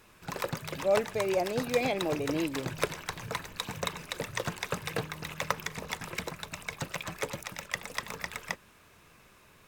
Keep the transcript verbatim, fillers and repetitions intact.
Golpe de anillo en el molinillo.